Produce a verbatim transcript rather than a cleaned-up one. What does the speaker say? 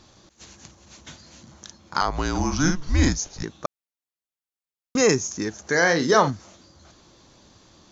А мы уже вместе. Вместе, втроем.